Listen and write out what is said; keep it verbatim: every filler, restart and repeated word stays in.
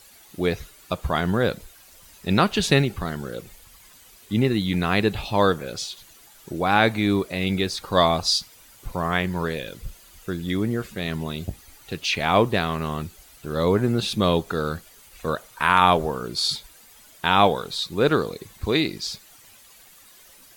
with a prime rib. And not just any prime rib. You need a United Harvest Wagyu Angus Cross prime rib for you and your family to chow down on, throw it in the smoker for hours. Hours, literally, please.